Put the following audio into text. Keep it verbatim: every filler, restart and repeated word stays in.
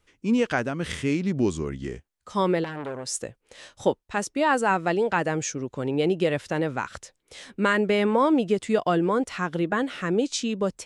این یه قدم خیلی بزرگه. کاملا درسته. خب پس بیا از اولین قدم شروع کنیم، یعنی گرفتن وقت. منبع ما میگه توی آلمان تقریباً همه چی با